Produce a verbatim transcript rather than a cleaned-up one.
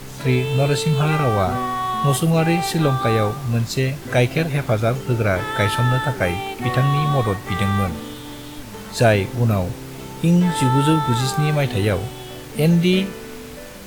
श्री नरसिम्हा रावआ नसुङारि श्रीलंकायाव मोनसे गाइखेर हेफाजाब होग्रा गायसननो थाखाय बिथांनि मदद बिदोंमोन, जाय उनाव इं जिगुजौ गुजिस्नि मायथाइयाव एन डि